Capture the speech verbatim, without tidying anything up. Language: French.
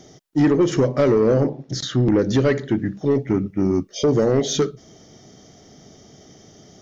Il reçoit alors, sous la directe du comte de Provence,